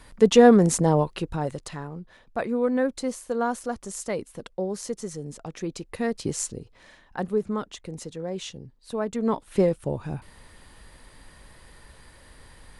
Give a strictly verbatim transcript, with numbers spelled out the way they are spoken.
The Germans now occupy the town, but you will notice the last letter states that all citizens are treated courteously and with much consideration, so I do not fear for her.